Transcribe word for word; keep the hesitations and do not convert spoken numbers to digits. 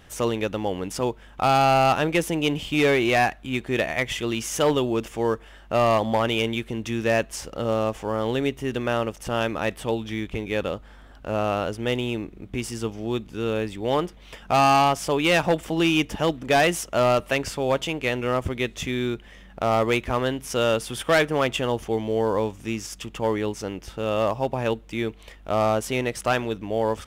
selling at the moment. So uh, I'm guessing in here, yeah, you could actually sell the wood for uh, money, and you can do that uh, for an unlimited amount of time. I told you you can get a Uh, as many pieces of wood uh, as you want. Uh, so yeah, hopefully it helped, guys. Uh, thanks for watching, and do not forget to uh, rate, comment, uh, subscribe to my channel for more of these tutorials, and uh, hope I helped you. Uh, see you next time with more of